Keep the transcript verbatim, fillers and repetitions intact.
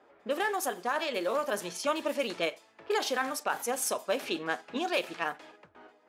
dovranno salutare le loro trasmissioni preferite, che lasceranno spazio a soap e film in replica.